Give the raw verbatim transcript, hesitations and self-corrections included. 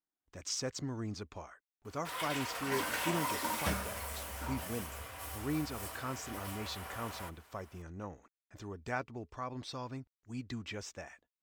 that sets Marines apart. With our fighting spirit, we don't just fight battles, we win them. Marines are the constant our nation counts on to fight the unknown. And through adaptable problem solving, we do just that.